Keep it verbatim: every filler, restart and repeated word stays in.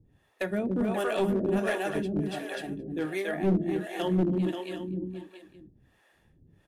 The rope went over another, another, the rear end held him.